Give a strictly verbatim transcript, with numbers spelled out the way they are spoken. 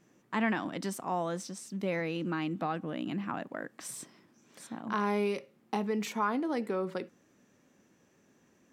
I don't know. It just all is just very mind-boggling in how it works. So I have been trying to let go of, like,